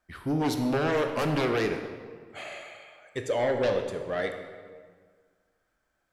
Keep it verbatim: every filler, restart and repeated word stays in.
Who is more underrated? It's all relative, right?